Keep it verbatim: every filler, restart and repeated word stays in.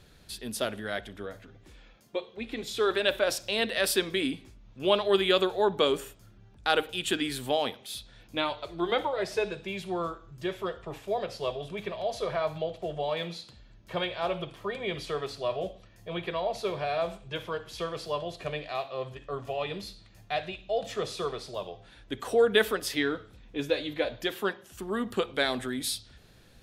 inside of your Active Directory. But we can serve N F S and S M B, one or the other or both, out of each of these volumes. Now, remember I said that these were different performance levels. We can also have multiple volumes coming out of the premium service level, and we can also have different service levels coming out of the, or volumes at the ultra service level. The core difference here is that you've got different throughput boundaries